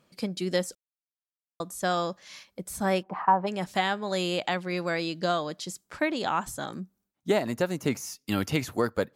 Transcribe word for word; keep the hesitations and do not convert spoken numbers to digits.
You can do this. So it's like having a family everywhere you go, which is pretty awesome. Yeah, and it definitely takes, you know, it takes work, but